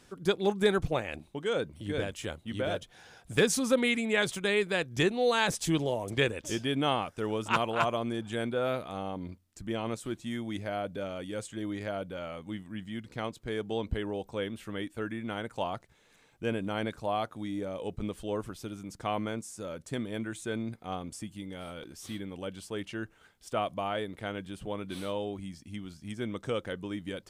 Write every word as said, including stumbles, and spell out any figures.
d- little dinner plan. Well, good. You good. betcha. You, you bet. Betcha. This was a meeting yesterday that didn't last too long, did it? It did not. There was not a lot on the agenda. Um, to be honest with you, we had uh, yesterday we had uh, we reviewed accounts payable and payroll claims from eight thirty to nine o'clock. Then at nine o'clock, we uh, opened the floor for citizens' comments. Uh, Tim Anderson, um, seeking a seat in the legislature, stopped by and kind of just wanted to know. He's he was he's in McCook, I believe, yet